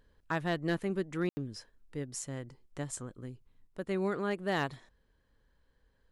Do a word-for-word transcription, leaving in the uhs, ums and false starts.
"I've had nothing but dreams," Bibbs said, desolately. "But they weren't like that."